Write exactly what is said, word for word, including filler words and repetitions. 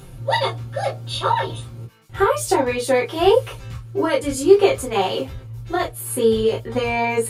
What a good choice! Hi, Strawberry Shortcake! What did you get today? Let's see, there's